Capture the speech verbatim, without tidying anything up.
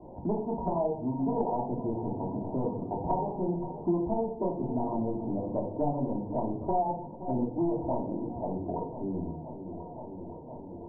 Mister Powell drew little opposition from conservative Republicans who opposed both his nomination as Fed governor in twenty twelve and his reappointment in twenty fourteen.